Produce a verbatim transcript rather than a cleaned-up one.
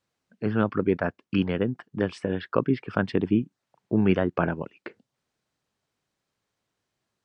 És una propietat inherent dels telescopis que fan servir un mirall parabòlic.